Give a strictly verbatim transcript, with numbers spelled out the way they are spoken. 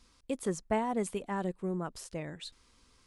It's as bad as the attic room upstairs.